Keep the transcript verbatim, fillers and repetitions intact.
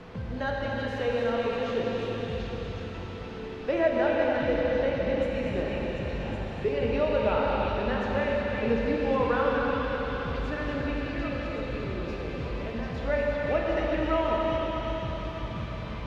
Nothing to say in opposition. They had nothing to say against these men. They had healed a guy, and that's great. And the people around them considered them to be heroes, and that's great. What did they do wrong?